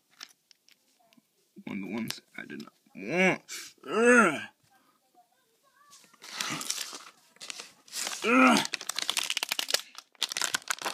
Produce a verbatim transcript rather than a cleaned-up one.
on the ones I did not want. Ugh. Ugh.